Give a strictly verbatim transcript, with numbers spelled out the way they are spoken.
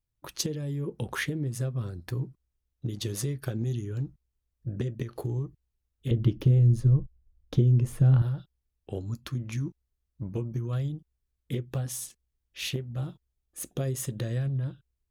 kukirayo okushemeza abantu ni Jose Chameleone, Bebe Cool, Eddy Kenzo, King Saha, Omutuju, Bobi Wine, Epas, Sheba, Spice Diana,